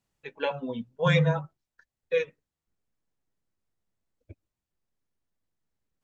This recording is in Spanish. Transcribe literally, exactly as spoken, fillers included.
película muy buena. Eh,